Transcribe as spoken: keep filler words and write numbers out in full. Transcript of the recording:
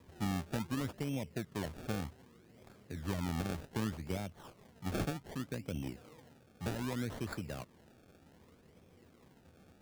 que Campinas tem uma população de animais, cães e gatos, de cento e cinquenta mil. Daí a necessidade.